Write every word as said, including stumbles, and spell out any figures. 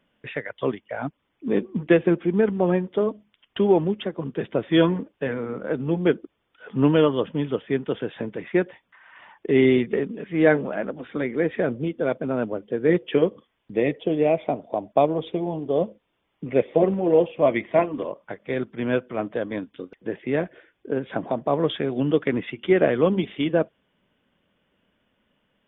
Iglesia Católica, desde el primer momento tuvo mucha contestación el, el número, el número dos mil doscientos sesenta y siete. Y decían, bueno, pues la Iglesia admite la pena de muerte. De hecho, de hecho ya San Juan Pablo segundo reformuló suavizando aquel primer planteamiento. Decía eh, San Juan Pablo segundo que ni siquiera el homicida